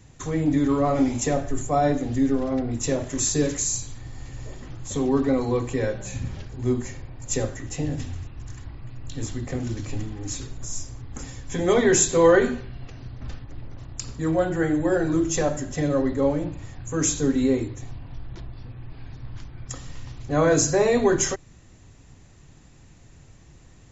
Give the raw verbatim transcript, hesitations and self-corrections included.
between Deuteronomy chapter five and Deuteronomy chapter six. So we're going to look at Luke chapter ten as we come to the communion service. Familiar story. You're wondering, where in Luke chapter ten are we going? Verse thirty-eight. Now as they were tra-